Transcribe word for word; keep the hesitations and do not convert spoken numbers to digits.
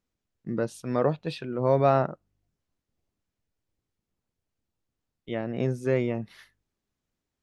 بس ما روحتش اللي هو بقى. يعني ايه ازاي يعني؟